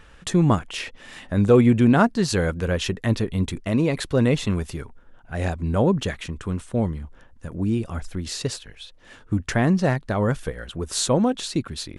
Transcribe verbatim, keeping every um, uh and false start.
too much, and though you do not deserve that I should enter into any explanation with you, I have no objection to inform you that we are three sisters, who transact our affairs with so much secrecy